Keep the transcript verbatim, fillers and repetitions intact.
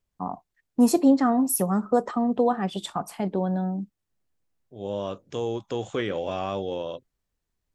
哦，你是平常喜欢喝汤多还是炒菜多呢？我都都会有啊，我